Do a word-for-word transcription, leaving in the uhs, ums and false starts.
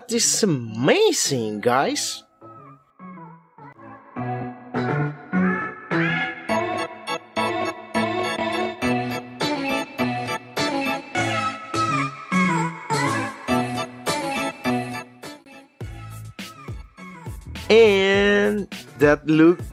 This is amazing, guys. And that look